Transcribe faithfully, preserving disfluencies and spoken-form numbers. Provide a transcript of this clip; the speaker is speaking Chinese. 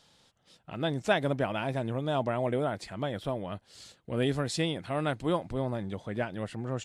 啊，那你再跟他表达一下，你说那要不然我留点钱吧，也算我我的一份心意。他说那不用不用，那你就回家。你说什么时候